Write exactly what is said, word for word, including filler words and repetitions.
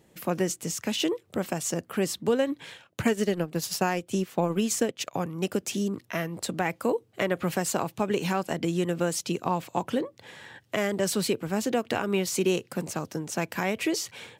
For this discussion, Professor Chris Bullen, President of the Society for Research on Nicotine and Tobacco, and a Professor of Public Health at the University of Auckland, and Associate Professor Doctor Amir Sidek, Consultant Psychiatrist